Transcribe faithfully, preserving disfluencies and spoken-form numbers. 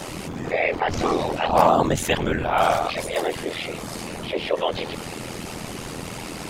Eh, maintenant, alors... Oh, mais ferme-la. J'ai bien réfléchi. J'ai sûrement dit...